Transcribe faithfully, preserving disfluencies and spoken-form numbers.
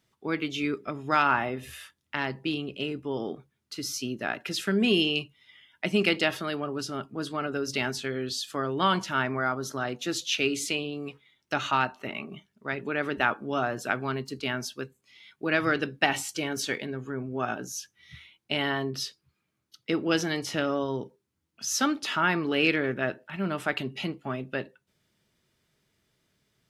or did you arrive at being able to see that? Because for me, I think I definitely was, was one of those dancers for a long time where I was like just chasing the hot thing, right? Whatever that was, I wanted to dance with whatever the best dancer in the room was. And it wasn't until some time later that, I don't know if I can pinpoint, but